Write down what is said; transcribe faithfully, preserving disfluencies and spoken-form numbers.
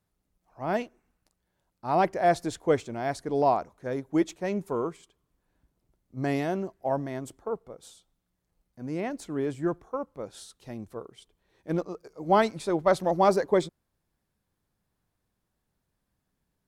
All right? I like to ask this question. I ask it a lot, okay? Which came first, man or man's purpose? And the answer is your purpose came first. And why, you say, well, Pastor Mark, why is that question?